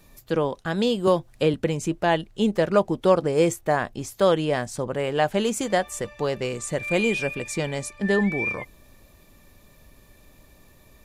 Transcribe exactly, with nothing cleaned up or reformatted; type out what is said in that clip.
Nuestro amigo, el principal interlocutor de esta historia sobre la felicidad, se puede ser feliz. Reflexiones de un burro.